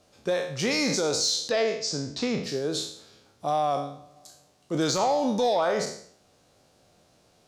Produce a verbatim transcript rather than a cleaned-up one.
that Jesus states and teaches um, with his own voice